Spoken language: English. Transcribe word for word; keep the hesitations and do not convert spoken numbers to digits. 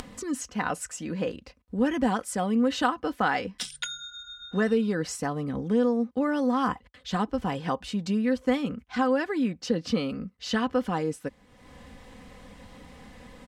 business tasks you hate? What about selling with Shopify? Whether you're selling a little or a lot, Shopify helps you do your thing, however you cha-ching. Shopify is the